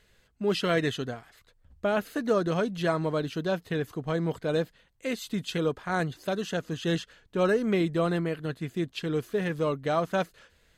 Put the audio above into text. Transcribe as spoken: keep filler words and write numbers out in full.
مشاهده شده است. بر اساس داده‌های جمع‌آوری شده از تلسکوپ‌های مختلف، اچ تی چهل و پنج صد و شصت و شش دارای میدان مغناطیسی چهل و سه هزار گاوس است